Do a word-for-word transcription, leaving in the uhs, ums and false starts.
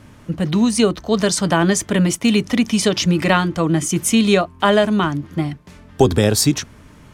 Lampeduzi, odkoder so danes premestili tri tisoč migrantov na Sicilijo, alarmantne. Podbersič